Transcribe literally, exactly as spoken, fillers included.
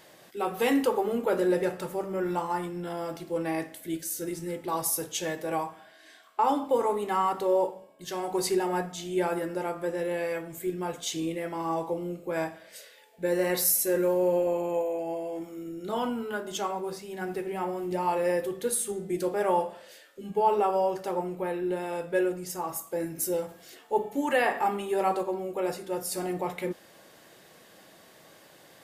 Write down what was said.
L'avvento comunque delle piattaforme online eh, tipo Netflix, Disney Plus, eccetera, ha un po' rovinato, diciamo così, la magia di andare a vedere un film al cinema o comunque vederselo mm, non, diciamo così, in anteprima mondiale tutto e subito, però un po' alla volta con quel velo di suspense. Oppure ha migliorato comunque la situazione in qualche modo.